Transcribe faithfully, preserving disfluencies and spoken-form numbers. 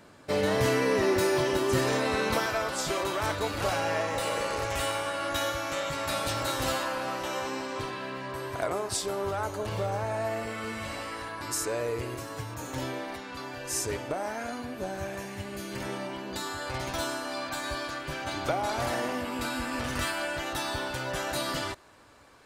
Maar dat zo raar komt bij. En als zo raar komt bij, say, say bye bye, bye.